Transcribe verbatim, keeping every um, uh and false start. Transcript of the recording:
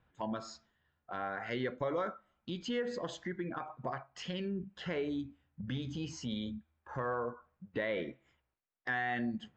Thomas uh, Hayapolo. E T Fs are scooping up about ten K B T C per day. And